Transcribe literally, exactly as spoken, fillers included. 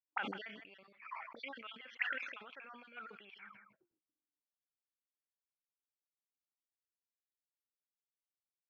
بجد يعني دايما بقعد افتكر الصعوبات اللي هم مروا بيها.